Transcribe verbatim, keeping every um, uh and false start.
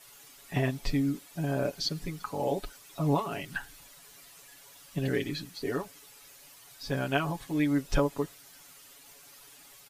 and to uh, something called a line in a radius of zero. So now hopefully we've teleported